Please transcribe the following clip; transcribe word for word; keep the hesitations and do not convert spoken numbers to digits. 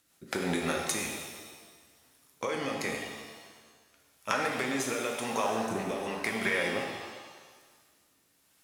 Nati. Oi make. Ane benis rala tunga un kurumba un kembre aiba.